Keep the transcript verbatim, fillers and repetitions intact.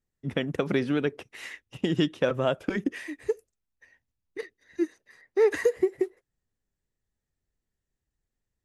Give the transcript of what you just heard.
घंटा फ्रिज में रख के ये क्या बात हुई?